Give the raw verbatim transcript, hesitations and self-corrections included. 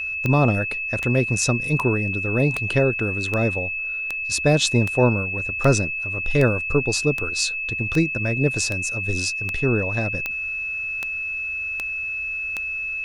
The monarch, after making some inquiry into the rank and character of his rival, dispatched the informer with a present of a pair of purple slippers to complete the magnificence of his imperial habit.